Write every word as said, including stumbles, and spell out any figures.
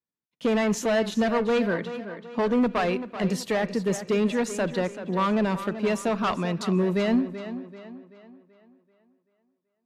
Canine Sledge never wavered, holding the bite, and distracted this dangerous subject long enough for P S O Houtman to move in,